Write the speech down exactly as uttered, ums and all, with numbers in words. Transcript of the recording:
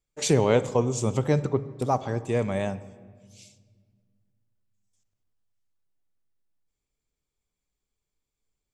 مالكش هوايات خالص؟ انا فاكر انت كنت بتلعب حاجات ياما يعني.